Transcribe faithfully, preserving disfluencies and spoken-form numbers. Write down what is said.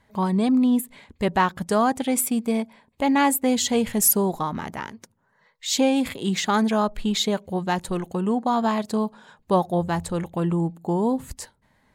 غانم نیز به بغداد رسیده به نزد شیخ سوق آمدند. شیخ ایشان را پیش قوة القلوب آورد و با قوة القلوب گفت: